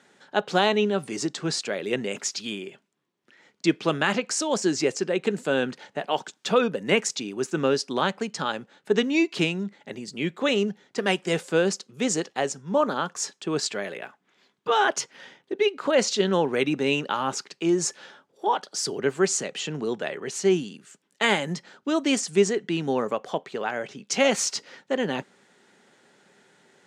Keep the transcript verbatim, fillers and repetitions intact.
are planning a visit to Australia next year. Diplomatic sources yesterday confirmed that October next year was the most likely time for the new king and his new queen to make their first visit as monarchs to Australia. But the big question already being asked is, what sort of reception will they receive? And will this visit be more of a popularity test than an act?